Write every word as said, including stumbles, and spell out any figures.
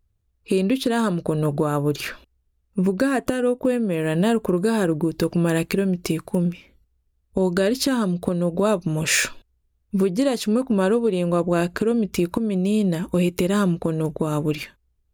hindukira aha mukono gwa buryo. Vuga ahatari okwemerera narikuruga aha ruguuto kumara kilomita ikumi. Ogarukye aha mukono gwa bumosho. Vugira kimwe kumara oburingwa bwa kilomita ikumi n'ina ohetere aha mukono gwa buryo.